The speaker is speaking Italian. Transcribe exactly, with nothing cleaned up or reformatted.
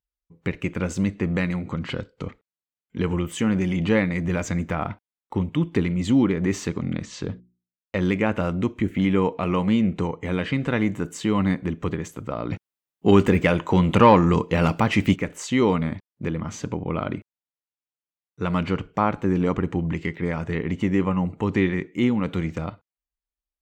perché trasmette bene un concetto. L'evoluzione dell'igiene e della sanità, con tutte le misure ad esse connesse, è legata a doppio filo all'aumento e alla centralizzazione del potere statale, oltre che al controllo e alla pacificazione delle masse popolari. La maggior parte delle opere pubbliche create richiedevano un potere e un'autorità